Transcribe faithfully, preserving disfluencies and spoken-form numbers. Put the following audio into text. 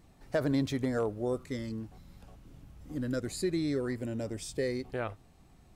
have an engineer working in another city or even another state. Yeah.